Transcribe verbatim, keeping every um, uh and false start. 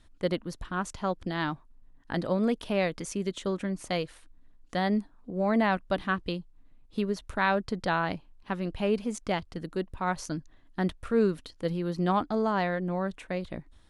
that it was past help now, and only cared to see the children safe. Then, worn out but happy, he was proud to die, having paid his debt to the good parson, and proved that he was not a liar nor a traitor.